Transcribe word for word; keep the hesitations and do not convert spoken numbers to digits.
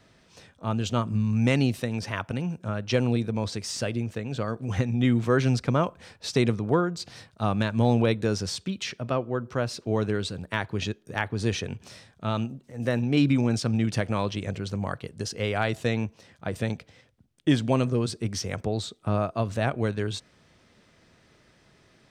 Um, there's not many things happening. Uh, generally, the most exciting things are when new versions come out, State of the Words, uh, Matt Mullenweg does a speech about WordPress, or there's an acquisi- acquisition. Um, and then maybe when some new technology enters the market. This A I thing, I think, is one of those examples uh, of that, where there's